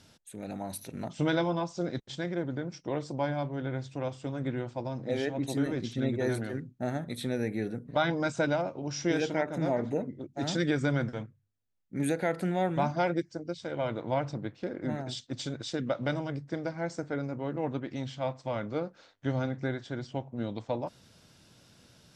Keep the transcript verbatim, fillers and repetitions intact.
Sümele Manastırı'na. Sümele Manastırı'nın içine girebildim çünkü orası bayağı böyle restorasyona giriyor falan, Evet, inşaat oluyor içine ve içine içine girilemiyor. gezdim. Aha, içine de girdim. Ben mesela bu şu Müze yaşıma kartım kadar vardı. Aha. içini gezemedim. Müze kartın var Ben mı? her gittiğimde şey vardı, var tabii ki. Ha. İç- için şey ben ama gittiğimde her seferinde böyle orada bir inşaat vardı. Güvenlikler içeri sokmuyordu falan.